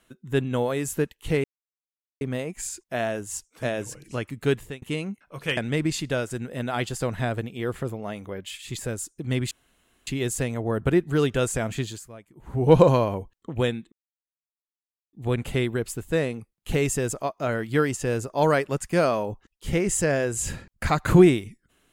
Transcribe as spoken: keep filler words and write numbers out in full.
the noise that Kay makes as the as noise. Like good thinking. Okay. And maybe she does, and, and I just don't have an ear for the language. She says maybe she, she is saying a word, but it really does sound, she's just like, whoa. When when Kay rips the thing, Kay says, or Yuri says, all right, let's go. Kay says, kakui.